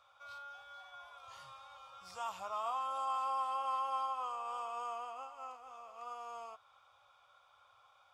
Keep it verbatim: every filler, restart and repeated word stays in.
زهرا